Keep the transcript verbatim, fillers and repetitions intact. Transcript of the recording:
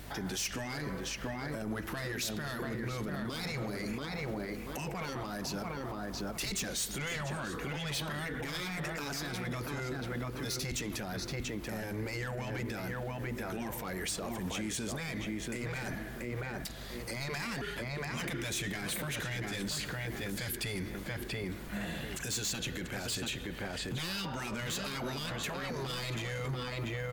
and destroy, and destroy, and we pray your Spirit would move in a mighty way, mighty way. Open our minds up, open our minds up. Teach us through your word. Holy Spirit, guide us as we go through as we go through this teaching time, this teaching time, and may your will be done. Your will be done. Glorify yourself in Jesus' name. Jesus, Amen. Amen. Amen. Amen. Look at this, you guys. First Corinthians, fifteen, fifteen. This is such a good passage. Such a good passage. Now, brothers, I want to remind you, remind you.